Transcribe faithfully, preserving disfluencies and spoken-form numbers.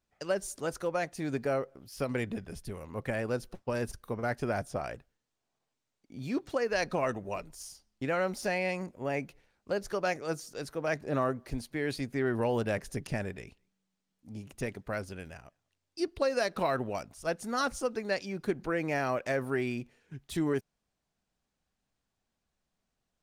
let's let's go back to the go. Somebody did this to him. Okay, let's play. Let's go back to that side. You play that card once. You know what I'm saying? Like, let's go back. Let's let's go back in our conspiracy theory Rolodex to Kennedy. You take a president out. You play that card once. That's not something that you could bring out every two or